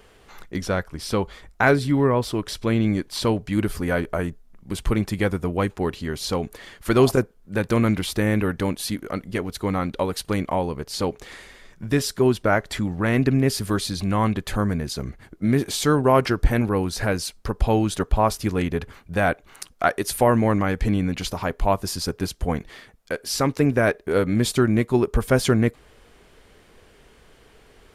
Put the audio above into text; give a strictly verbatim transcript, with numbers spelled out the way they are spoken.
Exactly. So as you were also explaining it so beautifully, I, I was putting together the whiteboard here. So for those that, that don't understand or don't see get what's going on, I'll explain all of it. So this goes back to randomness versus non-determinism. Sir Roger Penrose has proposed or postulated that uh, it's far more, in my opinion, than just a hypothesis at this point. Uh, something that uh, Mister Nichol, Professor Nick.